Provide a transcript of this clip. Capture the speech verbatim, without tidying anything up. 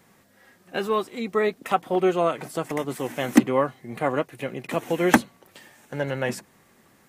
as well as e-brake, cup holders, all that good stuff. I love this little fancy door. You can cover it up if you don't need the cup holders. And then a nice